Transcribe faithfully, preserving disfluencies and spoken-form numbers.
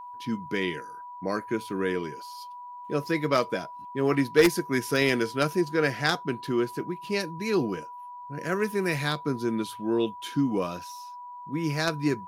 to bear, Marcus Aurelius. You know, think about that. You know, what he's basically saying is nothing's going to happen to us that we can't deal with. Everything that happens in this world to us, we have the